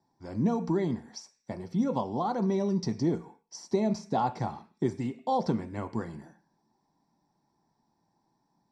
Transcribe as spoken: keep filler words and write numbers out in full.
The no-brainers. And if you have a lot of mailing to do, Stamps dot com is the ultimate no-brainer.